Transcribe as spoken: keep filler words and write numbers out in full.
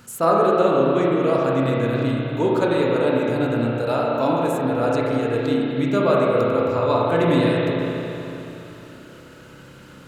ಸಾವಿರದ ಒಂಬೈನೂರ ಹದಿನೈದರಲ್ಲಿ ಗೋಖಲೆಯವರ ನಿಧನದ ನಂತರ ಕಾಂಗ್ರೆಸ್ಸಿನ ರಾಜಕೀಯದಲ್ಲಿ ಮಿತವಾದಿಗಳ ಪ್ರಭಾವ ಕಡಿಮೆಯಾಯಿತು.